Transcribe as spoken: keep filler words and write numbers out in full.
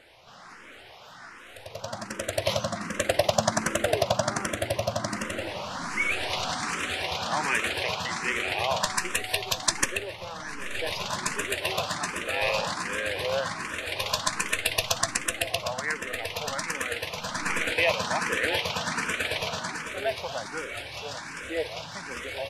Yeah, I think we'll get that.